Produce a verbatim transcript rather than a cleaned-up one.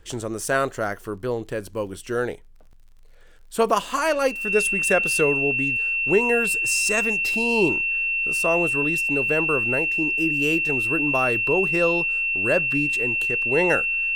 on the soundtrack for Bill and Ted's Bogus Journey. So the highlight for this week's episode will be Wingers seventeen. The song was released in November of nineteen eighty-eight and was written by Beau Hill, Reb Beach, and Kip Winger.